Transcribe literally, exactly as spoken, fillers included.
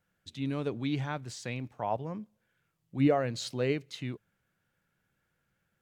Do you know that we have the same problem? We are enslaved to